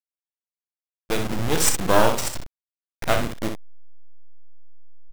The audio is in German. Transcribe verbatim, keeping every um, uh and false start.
Wenn du Mist baust, kann